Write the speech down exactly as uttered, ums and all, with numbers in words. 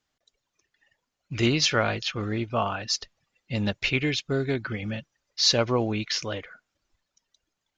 These rights were revised in the Petersburg Agreement several weeks later.